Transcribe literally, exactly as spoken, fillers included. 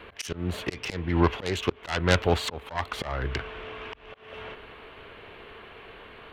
It can be replaced with dimethyl sulfoxide.